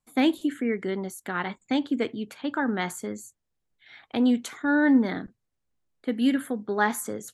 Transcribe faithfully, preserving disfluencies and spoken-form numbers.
thank you for your goodness, God. I thank you that you take our messes and you turn them to beautiful blesses